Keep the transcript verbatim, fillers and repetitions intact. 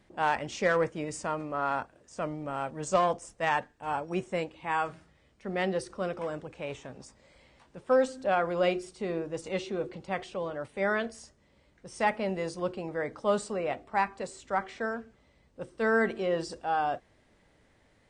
uh, and share with you some, uh, some uh, results that uh, we think have tremendous clinical implications. The first uh, relates to this issue of contextual interference. The second is looking very closely at practice structure. The third is uh,